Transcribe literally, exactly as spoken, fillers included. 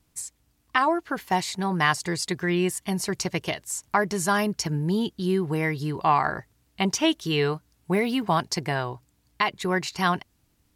Our professional master's degrees and certificates are designed to meet you where you are and take you where you want to go. At Georgetown,